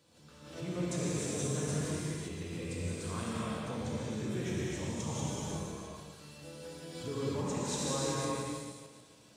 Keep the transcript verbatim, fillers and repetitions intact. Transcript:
He rotates automatically, indicating the time by pointing the divisions on top of them. The robotic scribe